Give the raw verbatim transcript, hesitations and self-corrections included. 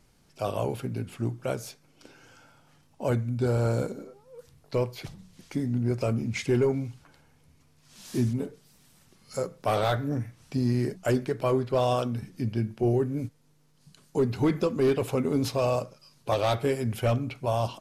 darauf in den Flugplatz. Und äh, dort gingen wir dann in Stellung in äh, Baracken, die eingebaut waren in den Boden. Und hundert Meter von unserer Baracke entfernt war